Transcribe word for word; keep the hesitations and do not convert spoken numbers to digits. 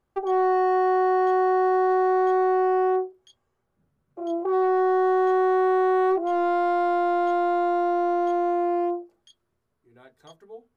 You're not comfortable?